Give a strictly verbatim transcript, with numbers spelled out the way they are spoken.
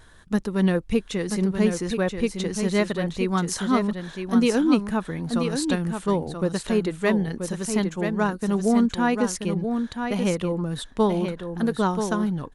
But there were no pictures in places where pictures had evidently once hung, and the only coverings on the stone floor were the faded remnants of a central rug and a worn tiger skin, the head almost bald, and a glass eye nook.